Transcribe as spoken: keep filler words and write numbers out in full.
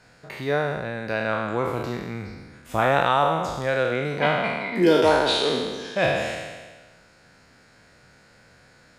Pia, deiner wohlverdienten Feierabend, mehr oder weniger. Ja, danke schön.